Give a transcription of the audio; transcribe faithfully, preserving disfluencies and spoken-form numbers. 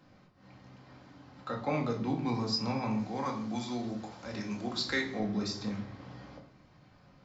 в каком году был основан город бузулук оренбургской области?